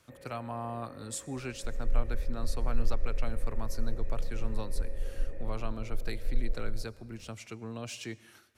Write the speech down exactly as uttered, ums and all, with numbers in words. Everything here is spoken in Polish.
która ma służyć tak naprawdę finansowaniu zaplecza informacyjnego partii rządzącej. Uważamy, że w tej chwili telewizja publiczna w szczególności